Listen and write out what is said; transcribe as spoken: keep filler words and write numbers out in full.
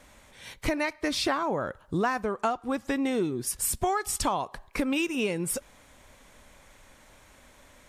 Connect the Shower, lather up with the news, sports talk, comedians,